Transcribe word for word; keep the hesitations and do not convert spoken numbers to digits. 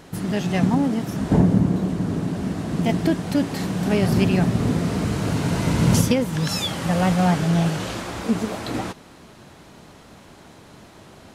Дождя, молодец. Да тут, тут твое зверье. Все здесь. Да ладно, ладно, не. Иди вот туда.